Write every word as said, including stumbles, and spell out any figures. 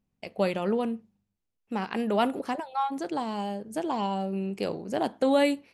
tại quầy đó luôn. Mà ăn đồ ăn cũng khá là ngon, rất là rất là kiểu rất là tươi.